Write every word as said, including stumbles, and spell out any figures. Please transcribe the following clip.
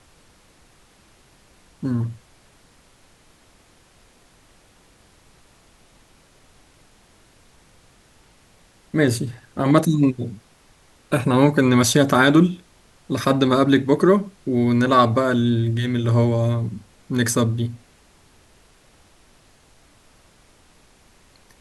مم. ماشي. عامة احنا ممكن نمشيها تعادل لحد ما اقابلك بكرة ونلعب بقى الجيم اللي هو نكسب بيه.